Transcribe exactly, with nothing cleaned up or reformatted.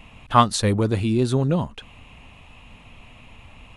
Can't say whether he is or not.